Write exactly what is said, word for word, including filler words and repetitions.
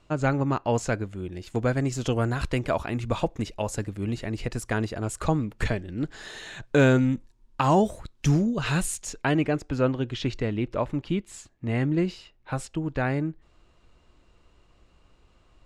sagen wir mal, außergewöhnlich. Wobei, wenn ich so drüber nachdenke, auch eigentlich überhaupt nicht außergewöhnlich. Eigentlich hätte es gar nicht anders kommen können. Ähm, auch du hast eine ganz besondere Geschichte erlebt auf dem Kiez. Nämlich hast du dein